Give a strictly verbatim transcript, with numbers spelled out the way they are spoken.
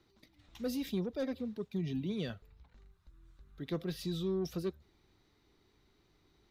Mas enfim, eu vou pegar aqui um pouquinho de linha, porque eu preciso fazer